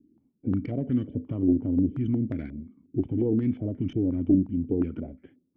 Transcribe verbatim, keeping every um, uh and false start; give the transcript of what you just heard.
Encara que no acceptava el academicisme imperant, posteriorment serà considerat un pintor lletrat.